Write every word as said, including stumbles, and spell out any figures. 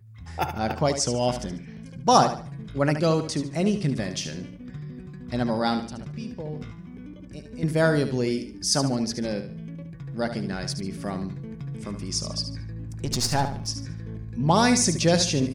uh, quite so often. But when I go to any convention and I'm around a ton of people, invariably someone's going to recognize me from, from Vsauce. It just happens. My suggestion